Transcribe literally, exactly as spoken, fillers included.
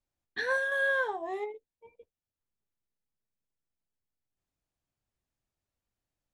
ああ、え